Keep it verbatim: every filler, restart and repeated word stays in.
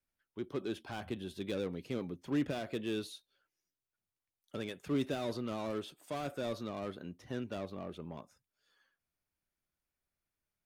we put those packages together, and we came up with three packages. I think at three thousand dollars, five thousand dollars, and ten thousand dollars a month.